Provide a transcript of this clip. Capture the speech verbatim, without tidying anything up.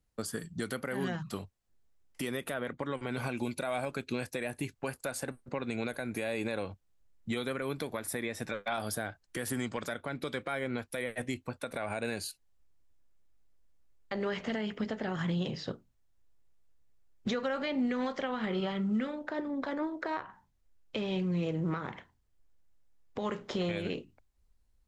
Entonces, yo te Ajá. pregunto, tiene que haber por lo menos algún trabajo que tú no estarías dispuesta a hacer por ninguna cantidad de dinero. Yo te pregunto cuál sería ese trabajo, o sea, que sin importar cuánto te paguen, no estarías dispuesta a trabajar en eso. No estará dispuesta a trabajar en eso. Yo creo que no trabajaría nunca, nunca, nunca en el mar, Bueno, porque